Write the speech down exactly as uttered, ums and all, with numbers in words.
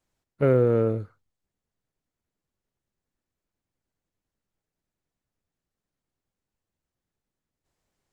เออ